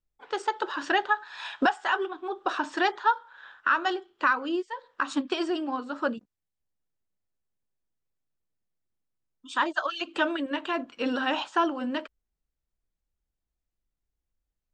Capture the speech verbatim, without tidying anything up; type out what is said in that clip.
الست بحسرتها، بس قبل ما تموت بحسرتها عملت تعويذة عشان تأذي الموظفة دي. مش عايزة اقولك كم النكد اللي هيحصل، والنكد